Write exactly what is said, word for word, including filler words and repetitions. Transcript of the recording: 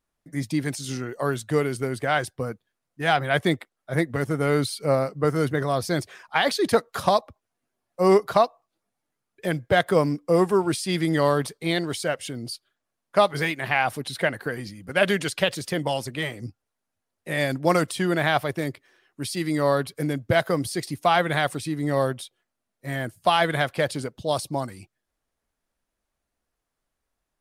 these defenses are, are as good as those guys. But yeah, I mean, I think I think both of those uh, both of those make a lot of sense. I actually took Kupp, oh, Kupp and Beckham over receiving yards and receptions. Kupp is eight and a half, which is kind of crazy, but that dude just catches ten balls a game, and one oh two and a half, I think, receiving yards. And then Beckham sixty-five and a half receiving yards and five and a half catches at plus money.